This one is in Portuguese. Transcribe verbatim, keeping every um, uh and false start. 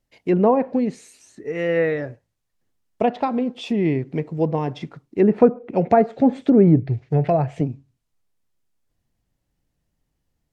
Ele não é conhecido. É, praticamente, como é que eu vou dar uma dica? Ele foi, é um país construído, vamos falar assim.